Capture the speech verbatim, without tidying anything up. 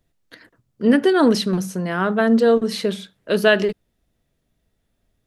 Neden alışmasın ya? Bence alışır. Özellikle